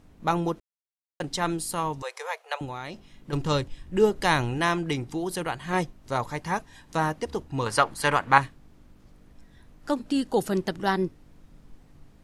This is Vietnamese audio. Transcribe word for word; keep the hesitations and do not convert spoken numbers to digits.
bằng một phần trăm so với kế hoạch năm ngoái, đồng thời đưa cảng Nam Đình Vũ giai đoạn hai vào khai thác và tiếp tục mở rộng giai đoạn ba. Công ty cổ phần tập đoàn